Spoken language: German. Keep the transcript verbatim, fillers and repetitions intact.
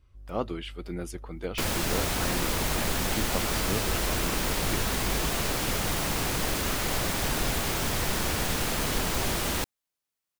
Dadurch wird in der Sekundärspule ein Vielfaches Wirbelspannung produziert.